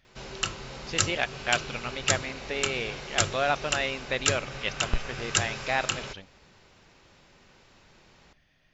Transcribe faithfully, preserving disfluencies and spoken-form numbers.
Sí, sí, gastronómicamente, claro, toda la zona de interior que está muy especializada en carnes, pues en